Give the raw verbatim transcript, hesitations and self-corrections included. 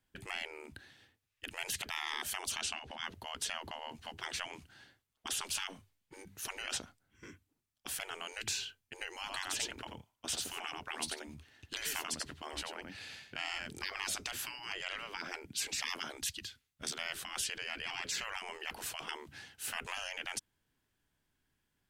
med en, et menneske, der er femogtres år på vej går til at gå på pension, og som så fornyer sig hmm. og finder noget nyt, en ny måde at gøre ting på, og så får noget opblomstring lige før man skal på pension. Ikke? Øh, nej, men altså, derfor var han, synes jeg, var han skidt. Altså, det er for at sige det, jeg, jeg var i tvivl om, om jeg kunne få ham ført med ind i den